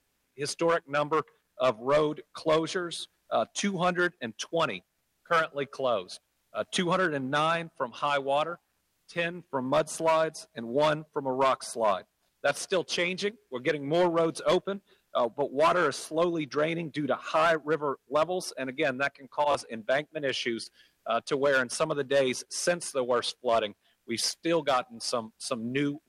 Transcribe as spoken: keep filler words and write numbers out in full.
historic number of road closures, uh, two hundred twenty currently closed, uh, two hundred nine from high water, ten from mudslides, and one from a rock slide. That's still changing. We're getting more roads open, uh, but water is slowly draining due to high river levels, and again, that can cause embankment issues uh, to where in some of the days since the worst flooding, we've still gotten some, some new